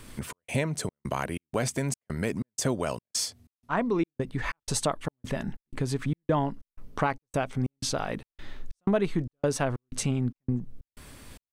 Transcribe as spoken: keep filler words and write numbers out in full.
and for him to embody Weston's commitment to wellness. I believe that you have to start from within, because if you don't practice that from the inside, somebody who does have a routine can